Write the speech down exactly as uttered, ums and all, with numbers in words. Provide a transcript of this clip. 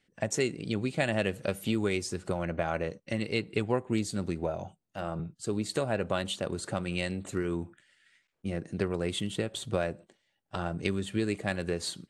I'd say, you know, we kind of had a, a few ways of going about it, and it, it worked reasonably well. Um, so we still had a bunch that was coming in through, you know, the relationships, but um, it was really kind of this